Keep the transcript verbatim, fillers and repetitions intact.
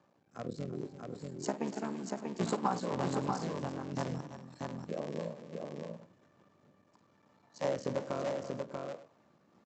harus harus siapa yang ceramah, siapa yang masuk masuk masuk masuk dalam dharma dharma. Ya Allah, ya Allah, saya sedekah, saya sedekah